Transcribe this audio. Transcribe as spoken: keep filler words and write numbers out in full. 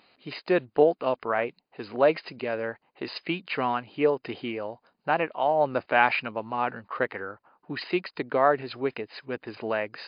He stood bolt upright, his legs together, his feet drawn heel to heel, not at all in the fashion of a modern cricketer, who seeks to guard his wickets with his legs.